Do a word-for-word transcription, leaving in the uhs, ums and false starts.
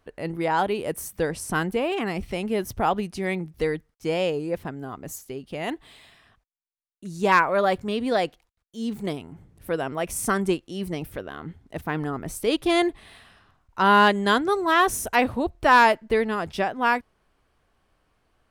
in reality, it's their Sunday, and I think it's probably during their day, if I'm not mistaken. Yeah, or like maybe like evening for them, like Sunday evening for them, if I'm not mistaken. Uh, nonetheless, I hope that they're not jet lagged.